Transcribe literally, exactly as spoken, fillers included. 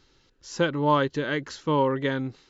set y to x four again.